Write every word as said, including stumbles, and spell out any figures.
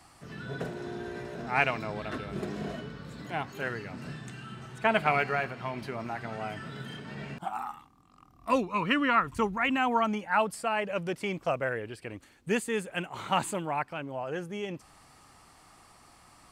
I don't know what I'm doing. Yeah, there we go. It's kind of how I drive at home too, I'm not gonna lie. Oh, oh, here we are. So right now we're on the outside of the team club area. Just kidding. This is an awesome rock climbing wall. It is the